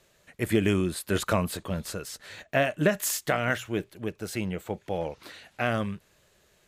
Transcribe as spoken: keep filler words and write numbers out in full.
If you lose, there's consequences. Uh, let's start with, with the senior football. Um,